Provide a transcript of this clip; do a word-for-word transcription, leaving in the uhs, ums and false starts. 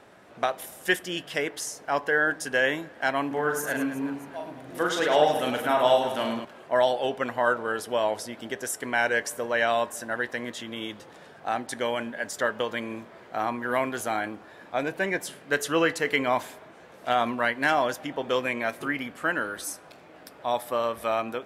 about fifty capes out there today, add-on boards, and virtually all of them, if not all of them, are all open hardware as well. So you can get the schematics, the layouts, and everything that you need um, to go and, and start building um, your own design. And the thing that's, that's really taking off um, right now is people building uh, three D printers off of um, the,